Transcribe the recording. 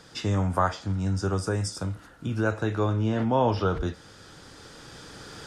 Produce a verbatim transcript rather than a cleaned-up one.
sieją waśń między rodzeństwem i dlatego nie może być